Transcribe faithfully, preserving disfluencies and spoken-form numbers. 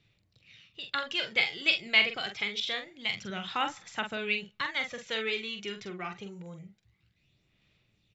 He argued that late medical attention led to the horse suffering unnecessarily due to rotting wound.